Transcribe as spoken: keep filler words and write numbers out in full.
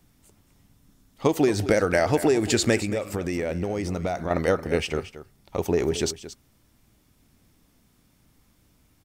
Hopefully it's better now. Hopefully it was just making up for the uh, noise in the background of air conditioner. Hopefully it was just...